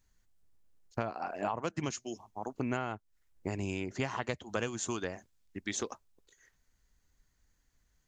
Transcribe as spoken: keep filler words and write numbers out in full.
فالعربيات دي مشبوهه، معروف انها يعني فيها حاجات وبلاوي سودة يعني اللي بيسوقها.